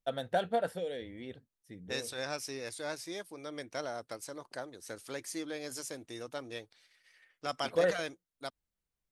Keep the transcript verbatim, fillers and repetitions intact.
Fundamental para sobrevivir, sin duda. Eso es así, eso es así, es fundamental, adaptarse a los cambios, ser flexible en ese sentido también. La ¿Y parte cuál es? académica.